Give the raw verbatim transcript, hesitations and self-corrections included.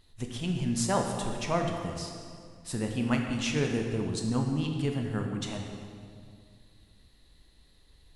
The king himself took charge of this, so that he might be sure that there was no meat given her which had